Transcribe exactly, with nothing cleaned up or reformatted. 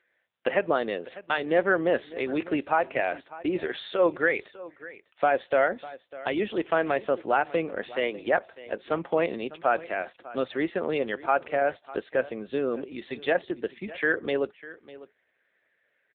The headline is, I never miss a weekly podcast. These are so great. Five stars. I usually find myself laughing or saying yep at some point in each podcast. Most recently in your podcast discussing Zoom, you suggested the future may look